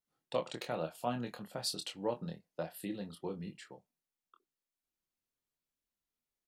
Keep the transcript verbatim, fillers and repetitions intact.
Doctor Keller finally confesses to Rodney their feelings were mutual.